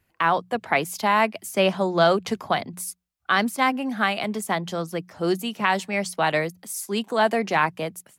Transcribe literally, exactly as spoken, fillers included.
out the price tag, say hello to Quince. I'm snagging high-end essentials like cozy cashmere sweaters, sleek leather jackets,